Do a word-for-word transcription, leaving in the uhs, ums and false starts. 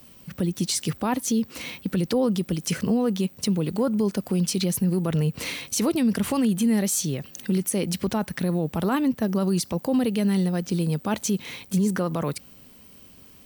политических партий, и политологи, и политтехнологи. Тем более год был такой интересный, выборный. Сегодня у микрофона «Единая Россия» в лице депутата Краевого парламента, главы исполкома регионального отделения партии Денис Голобородько.